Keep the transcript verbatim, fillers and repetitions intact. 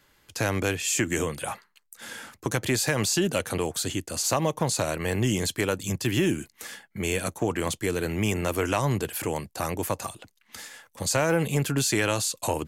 september tjugohundra. På Caprices hemsida kan du också hitta samma konsert med en nyinspelad intervju med ackordeonspelaren Minna Wörlander från Tango Fatal. Konserten introduceras av